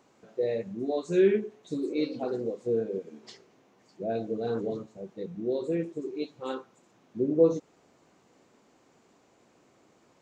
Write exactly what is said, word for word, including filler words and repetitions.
때 무엇을 to eat 하는 것을 when when want 할 때 무엇을 to eat 하는 것이